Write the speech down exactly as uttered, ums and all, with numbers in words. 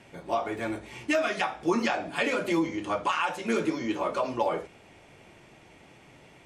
話俾你聽咧，因為日本人喺呢個釣魚台霸佔呢個釣魚台咁耐。